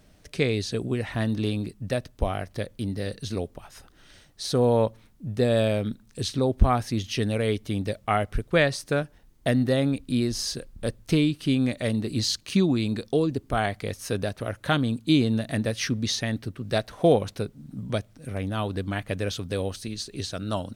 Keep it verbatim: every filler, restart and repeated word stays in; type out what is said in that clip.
case, uh, we're handling that part uh, in the slow path. So the slow path is generating the A R P request uh, and then is uh, taking and is queuing all the packets uh, that are coming in and that should be sent to, to that host. But right now the M A C address of the host is, is unknown.